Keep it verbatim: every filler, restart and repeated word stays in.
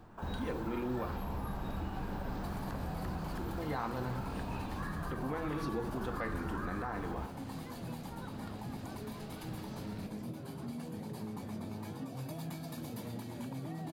เกียร์กูไม่รู้อ่ะกูพยายามแล้วนะแต่กูแม่งไม่รู้สึกว่ากูจะไปถึงจุดนั้นได้เลยว่ะ